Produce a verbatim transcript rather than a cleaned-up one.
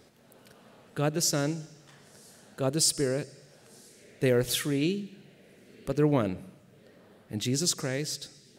God the Son, God the Spirit, they are three, but they're one. And Jesus Christ